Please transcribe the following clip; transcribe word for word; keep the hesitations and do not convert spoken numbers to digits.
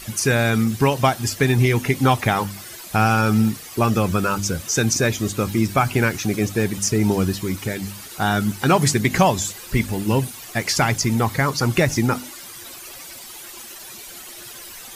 um, brought back the spinning heel kick knockout. Um, Lando Vannata, sensational stuff. He's back in action against David Seymour this weekend. Um, and obviously because people love exciting knockouts, I'm guessing that